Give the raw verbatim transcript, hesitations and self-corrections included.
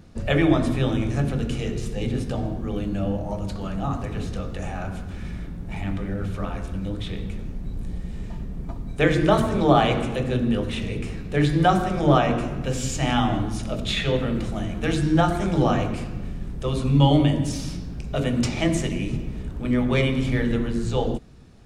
Everyone's feeling, except for the kids, they just don't really know all that's going on. They're just stoked to have a hamburger, fries, and a milkshake. There's nothing like a good milkshake. There's nothing like the sounds of children playing. There's nothing like those moments of intensity when you're waiting to hear the result